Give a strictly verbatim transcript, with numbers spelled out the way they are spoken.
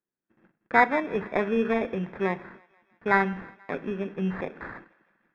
Carbon is everywhere in plants, plants, and even insects.